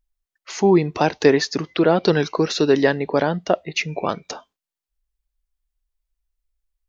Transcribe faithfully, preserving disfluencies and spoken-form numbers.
Fu in parte ristrutturato nel corso degli anni quaranta e cinquanta.